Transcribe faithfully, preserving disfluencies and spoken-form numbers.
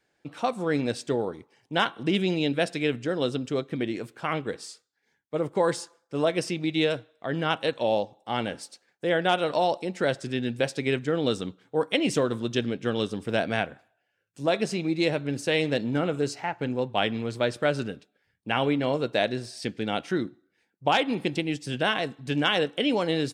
Covering the story, not leaving the investigative journalism to a committee of Congress. But of course, the legacy media are not at all honest. They are not at all interested in investigative journalism, or any sort of legitimate journalism for that matter. The legacy media have been saying that none of this happened while Biden was vice president. Now we know that that is simply not true. Biden continues to deny, deny that anyone in his